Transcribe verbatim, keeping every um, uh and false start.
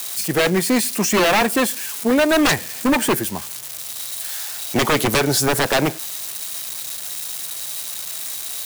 της κυβέρνησης, τους ιεράρχες που λένε ναι, δημοψήφισμα. Νίκο, η κυβέρνηση δεν θα κάνει